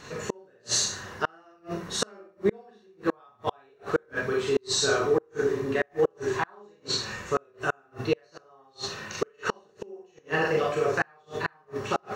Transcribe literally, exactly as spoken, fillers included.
for this. Um, so we obviously can go out and buy equipment which is uh, waterproof. You can get waterproof housings for um, D S L Rs which cost a fortune, anything up to a thousand pounds plus.